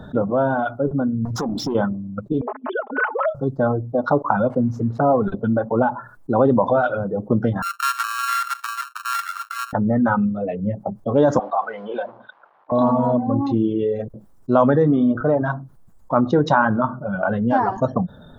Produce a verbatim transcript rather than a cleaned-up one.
แบบว่าเอ้ยมันสุ่มเสี่ยงที่จะจะเข้าข่ายว่าเป็นซึมเศร้าหรือเป็นไบโพล่าเราก็จะบอกว่าเออเดี๋ยวคุณไปหาคำแนะนำอะไรเงี้ยครับเราก็จะส่งต่อไปอย่างนี้เลยเพราะบางทีเราไม่ได้มีเขาเรียกนะความเชี่ยวชาญเนาะเอออะไรเงี้ยเราก็ส่ง